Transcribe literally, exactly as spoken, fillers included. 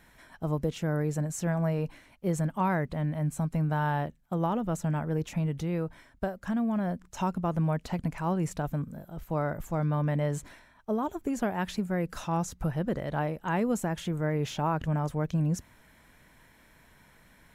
of obituaries, and it certainly is an art and, and something that a lot of us are not really trained to do. But kind of want to talk about the more technicality stuff in, uh, for for a moment. Is a lot of these are actually very cost prohibited. I, I was actually very shocked when I was working in news.